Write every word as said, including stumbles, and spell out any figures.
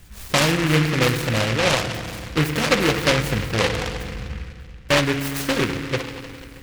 find the information I want, there's got to be a function for it. And it's true.